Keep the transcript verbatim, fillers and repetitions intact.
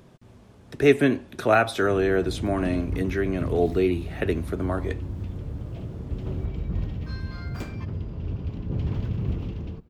The pavement collapsed earlier this morning, injuring an old lady heading for the market.